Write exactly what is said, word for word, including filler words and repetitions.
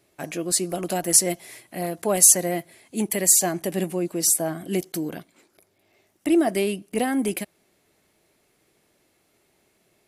così valutate se eh, può essere interessante per voi questa lettura. Prima dei grandi